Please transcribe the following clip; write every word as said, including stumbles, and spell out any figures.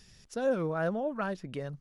So, I'm all right again.